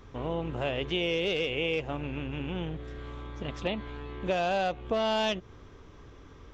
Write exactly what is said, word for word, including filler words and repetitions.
Om Bhajeham. So next line. Gappa